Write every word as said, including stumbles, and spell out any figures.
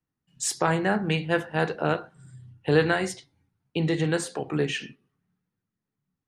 Spina may have had a Hellenized indigenous population.